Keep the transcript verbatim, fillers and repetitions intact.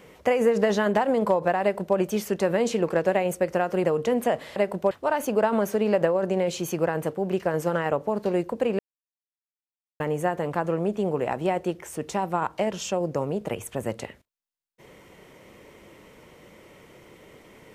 treizeci de jandarmi în cooperare cu polițiști suceveni și lucrători ai Inspectoratului de Urgență vor asigura măsurile de ordine și siguranță publică în zona aeroportului cu prilejul organizate în cadrul meetingului aviatic Suceava Air Show două mii treisprezece.